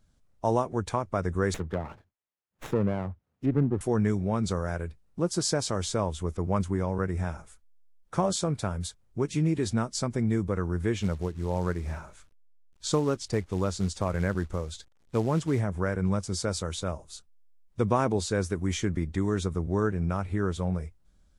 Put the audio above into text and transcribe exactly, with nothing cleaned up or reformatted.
A lot were taught by the grace of God. So now, even before new ones are added, let's assess ourselves with the ones we already have. Cause sometimes, what you need is not something new but a revision of what you already have. So let's take the lessons taught in every post, the ones we have read, and let's assess ourselves. The Bible says that we should be doers of the word and not hearers only.